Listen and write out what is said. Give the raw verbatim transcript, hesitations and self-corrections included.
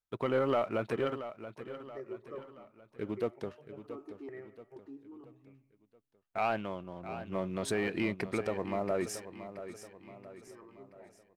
¿Cuál era la, la anterior? La, la anterior, la, la anterior, la, la anterior. The Good Doctor, The Good Doctor, The Good Doctor, The Good Doctor. Ah, no, no, no, no, no sé. ¿Y en qué plataforma la viste?